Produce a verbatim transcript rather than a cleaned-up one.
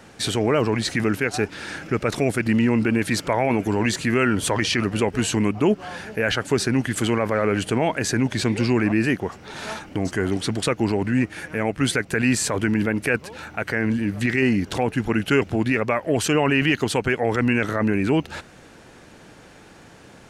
Ce sont voilà, aujourd'hui ce qu'ils veulent faire, c'est le patron fait des millions de bénéfices par an, donc aujourd'hui ce qu'ils veulent, s'enrichir de plus en plus sur notre dos, et à chaque fois c'est nous qui faisons la variable d'ajustement, et c'est nous qui sommes toujours les baisers, quoi. Donc euh, donc c'est pour ça qu'aujourd'hui, et en plus Lactalis en deux mille vingt-quatre a quand même viré trente-huit producteurs pour dire, bah, on se l'en les vire, comme ça on rémunérera mieux les autres.